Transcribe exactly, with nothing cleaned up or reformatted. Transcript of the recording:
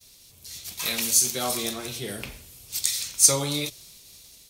And this is Balbian right here. So when you